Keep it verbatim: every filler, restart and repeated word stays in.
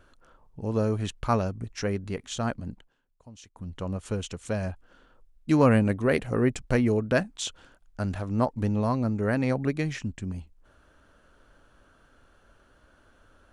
although his pallor betrayed the excitement consequent on a first affair. "You are in a great hurry to pay your debts, and have not been long under any obligation to me."